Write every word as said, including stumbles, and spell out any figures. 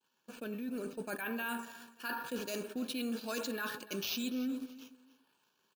von Lügen und Propaganda hat Präsident Putin heute Nacht entschieden,